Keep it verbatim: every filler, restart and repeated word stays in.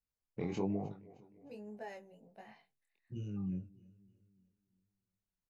每个周末。明白明白。嗯，